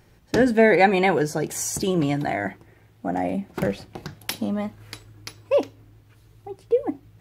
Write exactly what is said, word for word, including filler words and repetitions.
So it was very, I mean, it was like steamy in there when I first came in. Hey, what you doing?